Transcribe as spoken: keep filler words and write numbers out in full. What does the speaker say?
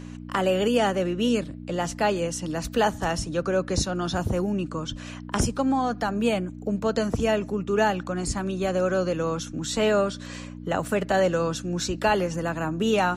alegría de vivir en las calles, en las plazas, y yo creo que eso nos hace únicos, así como también un potencial cultural con esa milla de oro de los museos, la oferta de los musicales de la Gran Vía,